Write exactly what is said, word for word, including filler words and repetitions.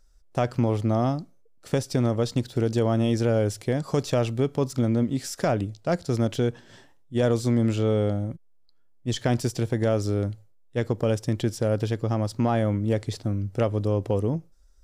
tak można kwestionować niektóre działania izraelskie, chociażby pod względem ich skali, tak? To znaczy, ja rozumiem, że mieszkańcy strefy Gazy jako Palestyńczycy, ale też jako Hamas mają jakieś tam prawo do oporu,